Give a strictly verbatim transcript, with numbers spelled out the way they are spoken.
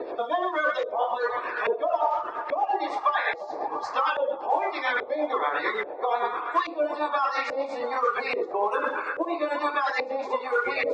The member of the public had got up, got in his face, started pointing a finger at you, going, what are you going to do about these Eastern Europeans, Gordon? What are you going to do about these Eastern Europeans?